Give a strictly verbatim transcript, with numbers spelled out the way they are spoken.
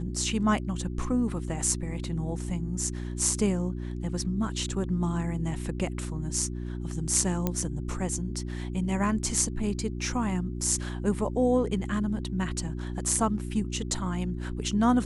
She might not approve of their spirit in all things, still there was much to admire in their forgetfulness of themselves and the present, in their anticipated triumphs over all inanimate matter at some future time which none of